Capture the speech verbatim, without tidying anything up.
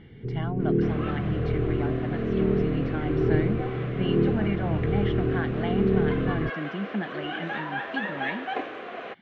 Town looks unlikely to reopen its doors anytime soon. The Tongariro National Park landmark closed indefinitely in early February.